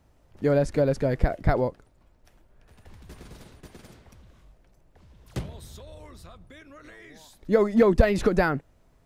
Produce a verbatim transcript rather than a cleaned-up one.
Yo, let's go, let's go. Cat, catwalk. All souls have been released. Yo, yo, Danny's got down.